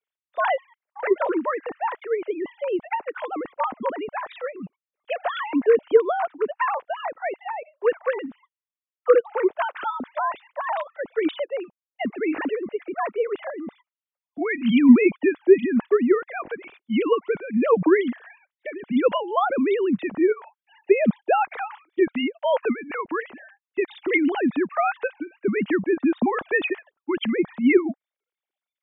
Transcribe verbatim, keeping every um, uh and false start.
Plus, there's only work the factories that use safe, ethical, and responsible manufacturing. Get buying goods you love without the high price tag with Quince. Go to quince.com slash style for free shipping and three hundred sixty-five day returns. When you make decisions for your company, you look for the no-brainers. And if you have a lot of mailing to do, Stamps dot com is the ultimate no-brainer. It streamlines your processes to make your business more efficient, which makes you